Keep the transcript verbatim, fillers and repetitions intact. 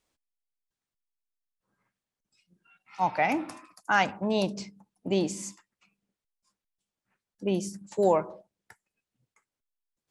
Okay, I need this, this for